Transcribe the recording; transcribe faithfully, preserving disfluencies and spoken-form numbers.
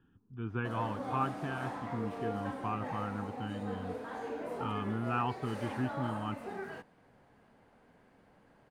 the Zagaholic podcast. You can get it on Spotify and everything. And, um, and I also just recently launched